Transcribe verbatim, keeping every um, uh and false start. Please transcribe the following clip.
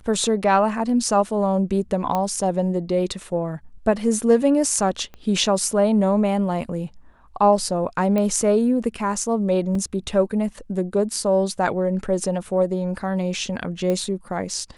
for Sir Galahad himself alone beat them all seven the day to fore. But his living is such, he shall slay no man lightly. Also, I may say you the Castle of Maidens betokeneth the good souls that were in prison afore the incarnation of Jesu Christ.